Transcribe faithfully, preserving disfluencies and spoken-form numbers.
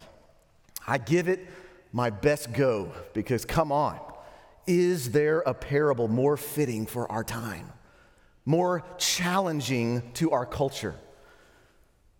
I give it my best go because, come on, is there a parable more fitting for our time, more challenging to our culture?